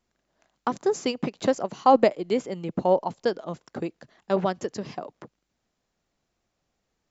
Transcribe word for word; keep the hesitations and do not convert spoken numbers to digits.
after seeing pictures of how bad it is in Nepal after the earthquake I wanted to help